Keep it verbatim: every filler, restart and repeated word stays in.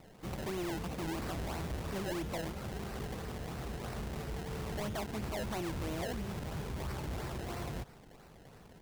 Tingnan kasi mo kapwa. Ganito. four thousand five hundred.